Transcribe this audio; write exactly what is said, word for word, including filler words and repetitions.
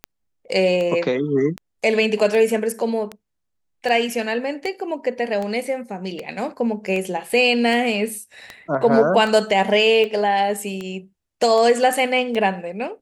Ok, Eh, sí. el veinticuatro de diciembre es como tradicionalmente como que te reúnes en familia, ¿no? Como que es la cena, es como Ajá. cuando te arreglas y todo es la cena en grande, ¿no?